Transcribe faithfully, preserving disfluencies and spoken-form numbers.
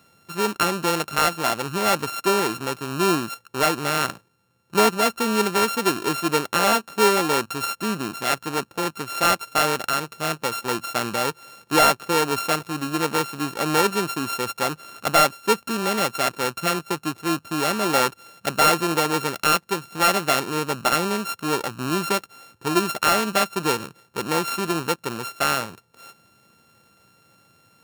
Jim and Dana Kozlov, and here are the stories making news right now. Northwestern University issued an all-clear alert to students after reports of shots fired on campus late Sunday. The all-clear was sent through the university's emergency system about fifty minutes after a ten fifty-three p.m. alert advising there was an active threat event near the Bynum School of Music. Police are investigating, but no shooting victim was found.